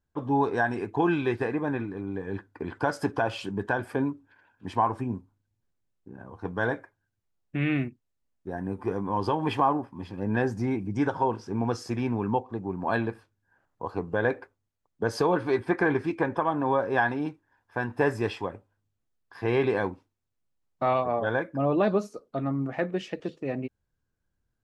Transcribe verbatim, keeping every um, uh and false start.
برضو يعني كل تقريبا ال- ال- ال- الكاست بتاع الش- بتاع الفيلم مش معروفين، يعني واخد بالك؟ امم. يعني ك- معظمهم مش معروف، مش الناس دي جديدة خالص، الممثلين والمخرج والمؤلف، واخد بالك؟ بس هو الف- الفكرة اللي فيه كان طبعا هو يعني ايه، فانتازيا شوية، خيالي قوي، اه واخد اه، ما بالك؟ انا والله بص انا ما بحبش حته يعني